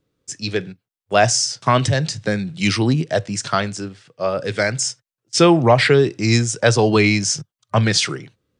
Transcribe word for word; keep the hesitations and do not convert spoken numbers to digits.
even less content than usually at these kinds of uh, events. So Russia is, as always, a mystery.